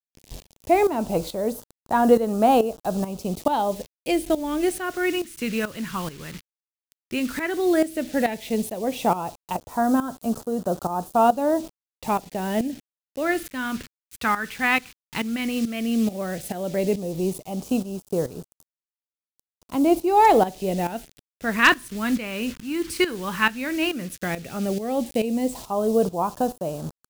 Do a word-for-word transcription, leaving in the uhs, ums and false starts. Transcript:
Paramount Pictures, founded in May of nineteen twelve, is the longest operating studio in Hollywood. The incredible list of productions that were shot at Paramount include The Godfather, Top Gun, Forrest Gump, Star Trek, and many, many more celebrated movies and T V series. And if you are lucky enough, perhaps one day you too will have your name inscribed on the world-famous Hollywood Walk of Fame.